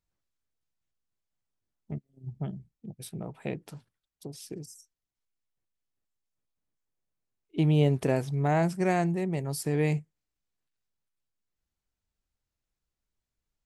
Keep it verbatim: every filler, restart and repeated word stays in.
Ujú, es un objeto. Entonces, y mientras más grande, menos se ve.